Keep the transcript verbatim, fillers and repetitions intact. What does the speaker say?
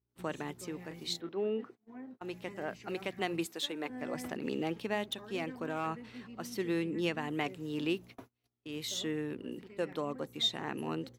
információkat is tudunk, amiket, a, amiket nem biztos, hogy meg kell osztani mindenkivel, csak ilyenkor a, a szülő nyilván megnyílik, és ö, több dolgot is elmond.